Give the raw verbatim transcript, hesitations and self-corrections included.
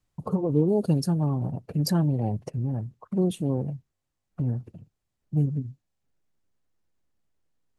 그거 너무 괜찮아, 괜찮은 것 같아요. 크루즈, 네, 네, 네.